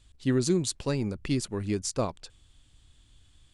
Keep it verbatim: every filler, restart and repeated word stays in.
He resumes playing the piece where he had stopped.